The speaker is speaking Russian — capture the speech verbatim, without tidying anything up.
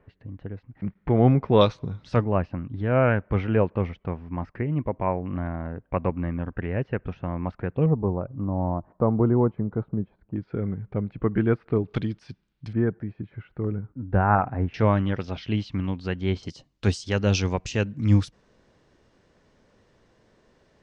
Это интересно. По-моему, классно. Согласен. Я пожалел тоже, что в Москве не попал на подобное мероприятие, потому что оно в Москве тоже было, но... Там были очень космические цены. Там типа билет стоил тридцать две тысячи, что ли. Да, а еще они разошлись минут за десять. То есть я даже вообще не успел